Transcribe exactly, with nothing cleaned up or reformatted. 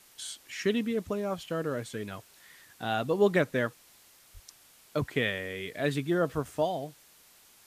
Should he be a playoff starter? I say no. Uh, but we'll get there. Okay, as you gear up for fall,